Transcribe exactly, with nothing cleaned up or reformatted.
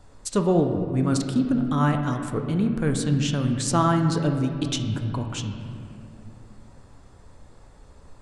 First of all, we must keep an eye out for any person showing signs of the itching concoction.